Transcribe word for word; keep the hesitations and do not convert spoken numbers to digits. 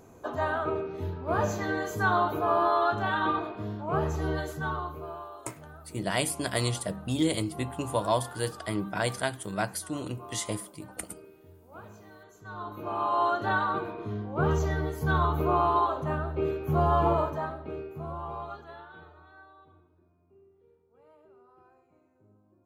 Sie leisten eine stabile Entwicklung, vorausgesetzt einen Beitrag zu Wachstum und Beschäftigung.